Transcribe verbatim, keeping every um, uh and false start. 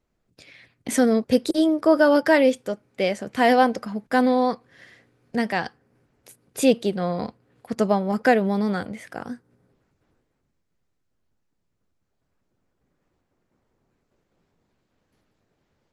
その北京語がわかる人って、そう台湾とか他のなんか地域の言葉もわかるものなんですか？